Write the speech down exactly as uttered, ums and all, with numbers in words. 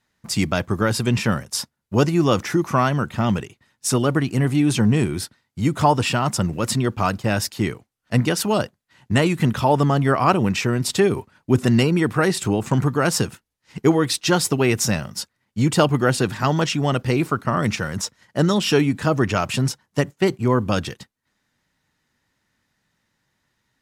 To you by Progressive Insurance. Whether you love true crime or comedy, celebrity interviews or news, you call the shots on what's in your podcast queue. And guess what? Now you can call them on your auto insurance too with the Name Your Price tool from Progressive. It works just the way it sounds. You tell Progressive how much you want to pay for car insurance, and they'll show you coverage options that fit your budget.